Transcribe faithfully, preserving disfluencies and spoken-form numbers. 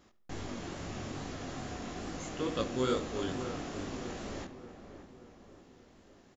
что такое ольга